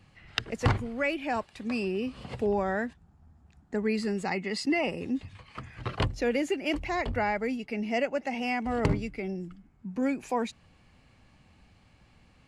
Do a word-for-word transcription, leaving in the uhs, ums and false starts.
It's a great help to me for the reasons I just named. So it is an impact driver. You can hit it with a hammer or you can brute force.